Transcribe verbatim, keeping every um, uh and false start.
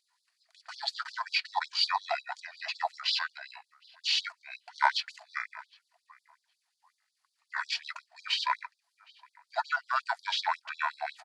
What you make of this idea of